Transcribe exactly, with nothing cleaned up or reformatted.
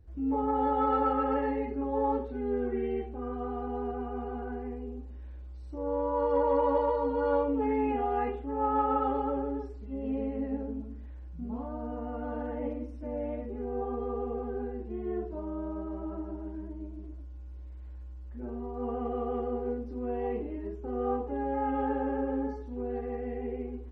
My God to refine, so humbly I trust Him, my Savior divine. God